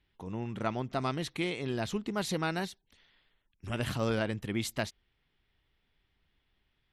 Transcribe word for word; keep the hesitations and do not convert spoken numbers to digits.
con un Ramón Tamames que en las últimas semanas no ha dejado de dar entrevistas